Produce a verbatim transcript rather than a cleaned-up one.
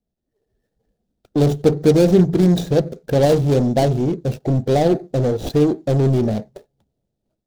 L'espectador és un príncep que vagi on vagi es complau en el seu anonimat.